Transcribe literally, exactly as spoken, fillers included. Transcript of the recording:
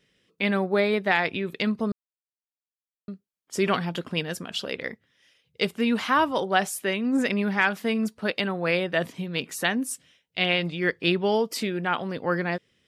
in a way that you've implemented so you don't have to clean as much later. If you have less things and you have things put in a way that they make sense and you're able to not only organize